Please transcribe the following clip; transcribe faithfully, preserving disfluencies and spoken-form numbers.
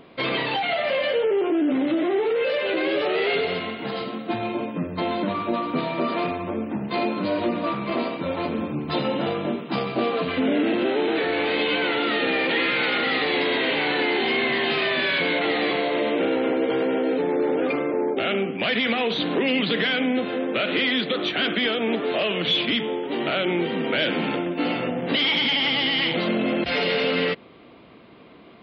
Mighty Mouse proves again that he's the champion of sheep and men.